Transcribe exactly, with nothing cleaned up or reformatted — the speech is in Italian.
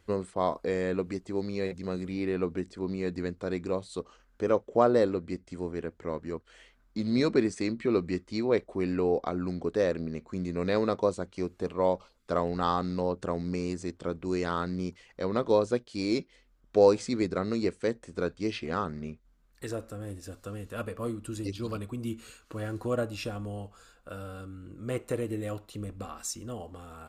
non fa, ehm, l'obiettivo mio è dimagrire, l'obiettivo mio è diventare grosso, però qual è l'obiettivo vero e proprio? Il mio, per esempio, l'obiettivo è quello a lungo termine, quindi non è una cosa che otterrò tra un anno, tra un mese, tra due anni, è una cosa che poi si vedranno gli effetti tra dieci anni. Esattamente, esattamente. Vabbè, poi tu sei E qui- giovane, quindi puoi ancora, diciamo, ehm, mettere delle ottime basi, no? Ma